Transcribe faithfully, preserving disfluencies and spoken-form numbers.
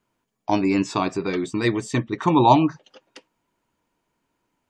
on the insides of those, and they would simply come along